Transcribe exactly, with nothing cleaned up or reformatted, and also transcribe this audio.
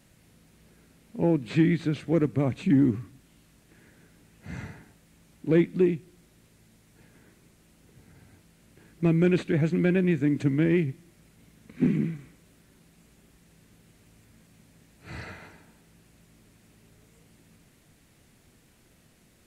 Oh, Jesus, what about you? Lately, my ministry hasn't meant anything to me.